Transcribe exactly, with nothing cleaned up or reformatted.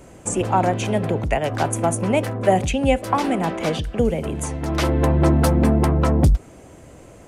Առաջինը դուք տեղեկացված լինեք վերջին և ամենաթեժ լուրերից։